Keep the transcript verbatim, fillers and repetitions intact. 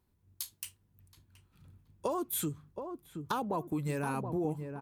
otu agbakwunyere abụọ